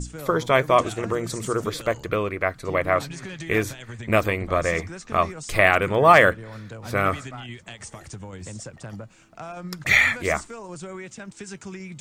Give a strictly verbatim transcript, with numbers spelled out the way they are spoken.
first I thought was going to bring some sort of respectability back to the White House is nothing but a, well, cad and a liar. So, yeah.